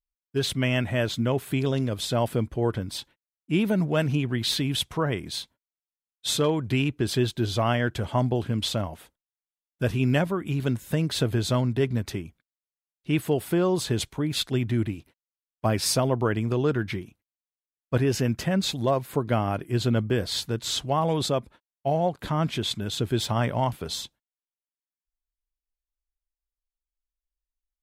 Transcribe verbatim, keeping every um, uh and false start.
This man has no feeling of self-importance, even when he receives praise. So deep is his desire to humble himself, that he never even thinks of his own dignity. He fulfills his priestly duty by celebrating the liturgy. But his intense love for God is an abyss that swallows up all consciousness of his high office.